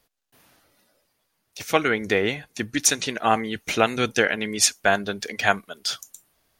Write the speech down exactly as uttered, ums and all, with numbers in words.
The following day, the Byzantine army plundered their enemy's abandoned encampment.